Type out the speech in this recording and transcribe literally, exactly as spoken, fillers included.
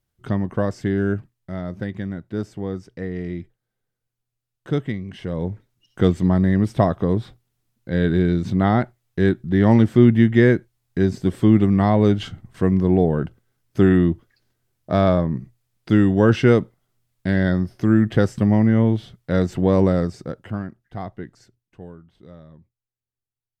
come across here uh, thinking that this was a cooking show because my name is Tacos. It is not. It the only food you get is the food of knowledge from the Lord through um, through worship and through testimonials, as well as uh, current topics towards uh,